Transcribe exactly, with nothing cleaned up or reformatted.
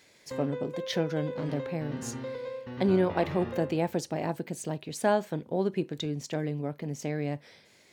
It's vulnerable, the children and their parents. And, you know, I'd hope that the efforts by advocates like yourself and all the people doing sterling work in this area